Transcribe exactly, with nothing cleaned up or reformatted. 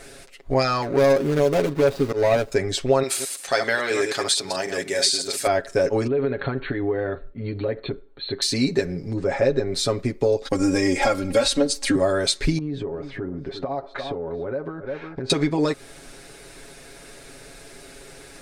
Wow. Well, you know, that addresses a lot of things. One primarily that comes to mind, I guess, is the fact that we live in a country where you'd like to succeed and move ahead. And some people, whether they have investments through R S Ps or through the stocks or whatever, and some people like